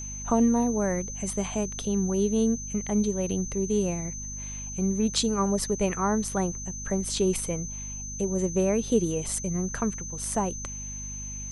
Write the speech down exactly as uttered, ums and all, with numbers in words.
"On my word," as the head came waving and undulating through the air, and reaching almost within arm's length of Prince Jason, it was a very hideous and uncomfortable sight.